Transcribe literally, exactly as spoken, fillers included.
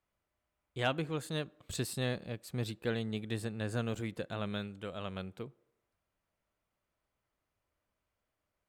Já bych vlastně přesně, jak jsme říkali, nikdy nezanořujte element do elementu.